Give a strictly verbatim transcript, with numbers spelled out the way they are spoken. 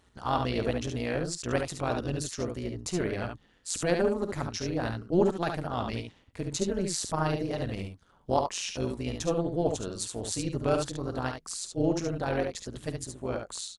An army of engineers, directed by the Minister of the Interior, spread over the country and, ordered like an army, continually spy the enemy, watch over the internal waters, foresee the bursting of the dikes, order and direct the defensive works,